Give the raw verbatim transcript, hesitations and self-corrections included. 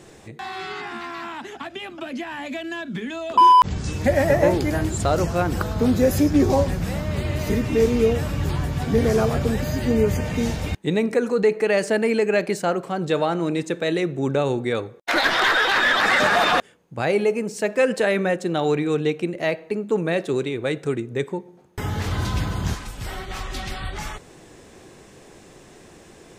अभी मजा आएगा ना भिड़ो। शाहरुख खान, तुम जैसी भी हो सिर्फ मेरी हो, मेरे अलावा तुम किसी की नहीं हो सकती। इन अंकल को देखकर ऐसा नहीं लग रहा कि शाहरुख खान जवान होने से पहले बूढ़ा हो गया हो। भाई लेकिन शक्ल चाहे मैच ना हो रही हो, लेकिन एक्टिंग तो मैच हो रही है भाई थोड़ी, देखो।